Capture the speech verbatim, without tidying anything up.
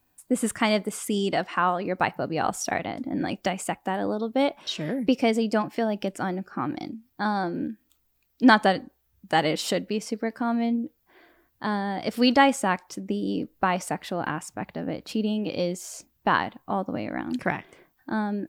this is kind of the seed of how your biphobia all started, and like dissect that a little bit. Sure. Because I don't feel like it's uncommon. Um, not that that it should be super common. Uh, if we dissect the bisexual aspect of it, cheating is bad all the way around. Correct. Um,